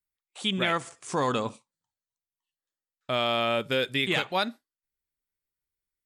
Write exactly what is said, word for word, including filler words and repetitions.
He right. nerfed Frodo. Uh, the the equip yeah. one.